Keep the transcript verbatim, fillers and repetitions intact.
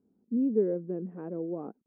Neither of them had a watch.